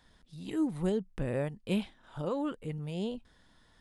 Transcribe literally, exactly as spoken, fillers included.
You will burn a hole in me.